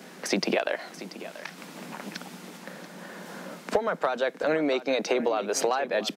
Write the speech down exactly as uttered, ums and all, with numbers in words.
together. together. For my project, I'm going to be making a table out of this live edge